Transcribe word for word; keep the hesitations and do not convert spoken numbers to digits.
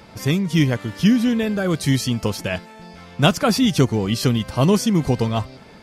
せんきゅうひゃくきゅうじゅうねんだいを中心として懐かしい曲を一緒に楽しむことが